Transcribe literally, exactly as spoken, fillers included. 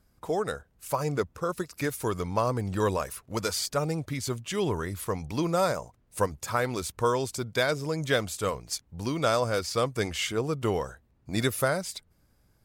Corner. Find the perfect gift for the mom in your life with a stunning piece of jewelry from Blue Nile. From timeless pearls to dazzling gemstones, Blue Nile has something she'll adore. Need it fast?